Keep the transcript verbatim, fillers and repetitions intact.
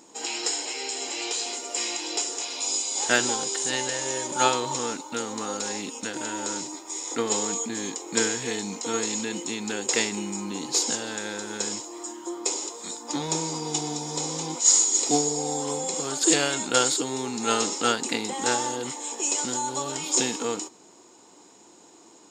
And I can't know what no my no no hen no in in a can is oh oh say la soon la la can no no